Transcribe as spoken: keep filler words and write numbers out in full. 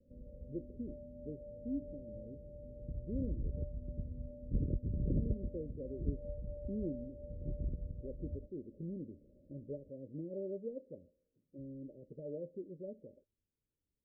the key. There's two families dealing with it. Playing with each other is in what people see, the community. And Black Lives Matter was like that. And Occupy Wall Street was like that.